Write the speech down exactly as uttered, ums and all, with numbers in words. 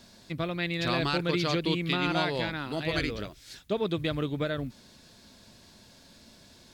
in Palomeni nel ciao Marco, pomeriggio ciao di Maracanã. Buon pomeriggio. Allora, dopo dobbiamo recuperare un